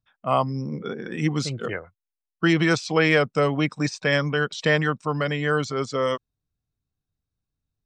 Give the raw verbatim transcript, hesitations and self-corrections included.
Um, he was Thank you. previously at the Weekly Standard, Standard for many years as a